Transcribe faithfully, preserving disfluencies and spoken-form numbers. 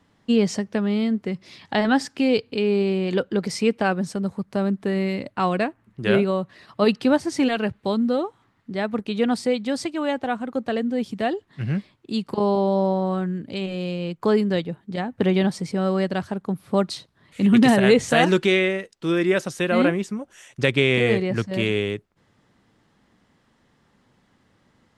Sí, exactamente. Además que eh, lo, lo que sí estaba pensando justamente ahora, yo ¿Ya? digo, oye, ¿qué pasa si le respondo? Ya, porque yo no sé, yo sé que voy a trabajar con talento digital Ujú. y con eh, Coding Dojo, ¿ya? Pero yo no sé si voy a trabajar con Forge en Es que, una de sa- ¿sabes esas, lo que tú deberías hacer ahora ¿eh? mismo? Ya ¿Qué que debería lo ser? que